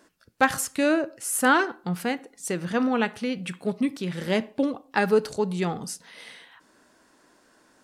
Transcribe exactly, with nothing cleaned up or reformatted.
Parce que ça, en fait, c'est vraiment la clé du contenu qui répond à votre audience.